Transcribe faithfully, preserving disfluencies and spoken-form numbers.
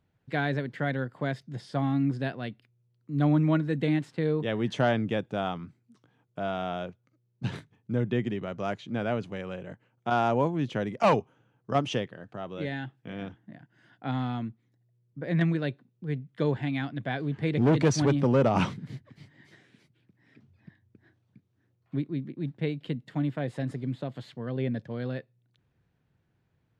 guys that would try to request the songs that like no one wanted to dance to. Yeah, we try and get um, uh, No Diggity by Black Sheep. No, that was way later. Uh, what would we try to get? Oh, Rump Shaker, probably. Yeah, yeah, yeah. Um, but and then we like we'd go hang out in the back. We paid a Lucas kid twenty with the lid off. we we we'd pay a kid twenty five cents to give himself a swirly in the toilet.